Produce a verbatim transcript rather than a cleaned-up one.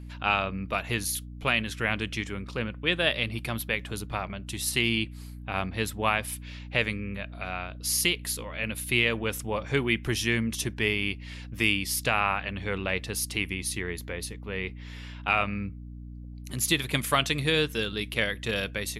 um, but his plane is grounded due to inclement weather, and he comes back to his apartment to see um, his wife having uh, sex or an affair with what who we presumed to be the star in her latest T V series, basically. Um, instead of confronting her, the lead character basically